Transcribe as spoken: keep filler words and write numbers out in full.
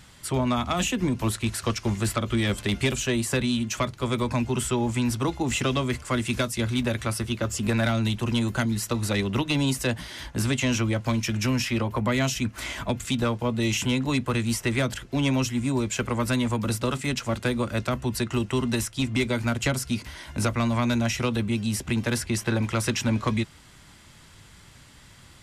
Słona, a siedmiu polskich skoczków wystartuje w tej pierwszej serii czwartkowego konkursu w Innsbrucku. W środowych kwalifikacjach lider klasyfikacji generalnej turnieju Kamil Stoch zajął drugie miejsce. Zwyciężył Japończyk Junshiro Kobayashi. Obfite opady śniegu i porywisty wiatr uniemożliwiły przeprowadzenie w Oberstdorfie czwartego etapu cyklu Tour de Ski w biegach narciarskich. Zaplanowane na środę biegi sprinterskie stylem klasycznym kobiet